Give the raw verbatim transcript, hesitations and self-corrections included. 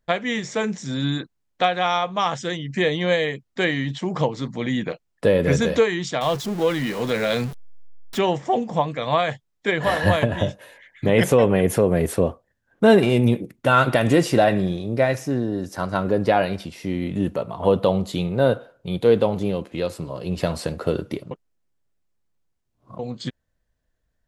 台币升值，大家骂声一片，因为对于出口是不利的。可是对对对，对于想要出国旅游的人，就疯狂赶快兑换外币。没错没错没错。那你你感感觉起来，你应该是常常跟家人一起去日本嘛，或者东京。那你对东京有比较什么印象深刻的点吗？东京